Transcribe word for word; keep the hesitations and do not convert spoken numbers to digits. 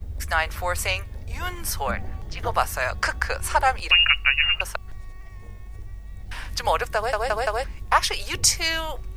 나인사생 윤솔 찍어봤어요. 크크 사람 이름 좀 어렵다고 했다고 했다고 Actually, you two